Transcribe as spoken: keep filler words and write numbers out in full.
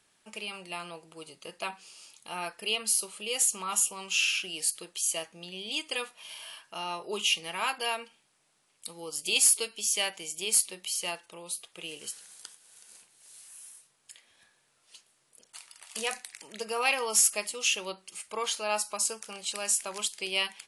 Крем для ног будет. Это э, крем-суфле с маслом ши, сто пятьдесят миллилитров. Э, очень рада. Вот здесь сто пятьдесят и здесь сто пятьдесят. Просто прелесть. Я договаривалась с Катюшей. Вот в прошлый раз посылка началась с того, что я